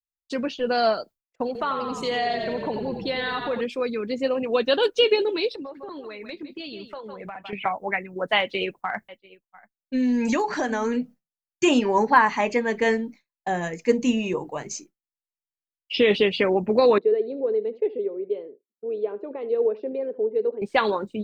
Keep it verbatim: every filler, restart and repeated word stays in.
时不时的重放一些什么恐怖片啊，或者说有这些东西，我觉得这边都没什么氛围，没什么电影氛围吧，至少我感觉我在这一块在这一块嗯，有可能电影文化还真的跟呃跟地域有关系。是是是，我不过我觉得英国那边确实有一点不一样，就感觉我身边的同学都很向往去